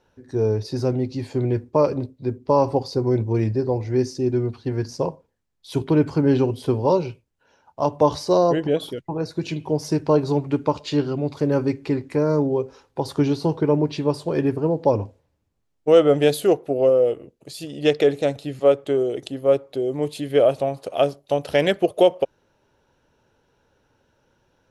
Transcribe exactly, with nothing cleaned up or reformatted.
avec euh, ses amis qui fument n'est pas, n'est pas forcément une bonne idée, donc je vais essayer de me priver de ça, surtout les premiers jours de sevrage. À part ça, Oui, pour bien le sûr. sport, est-ce que tu me conseilles par exemple de partir m'entraîner avec quelqu'un ou euh, parce que je sens que la motivation, elle est vraiment pas là. Oui, ben bien sûr, pour euh, s'il y a quelqu'un qui va te qui va te motiver à t'ent- à t'entraîner, pourquoi pas?